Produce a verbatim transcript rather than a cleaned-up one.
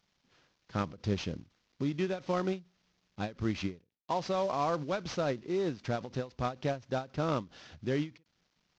competition. Will you do that for me? I appreciate it. Also, our website is travel tales podcast dot com. There you can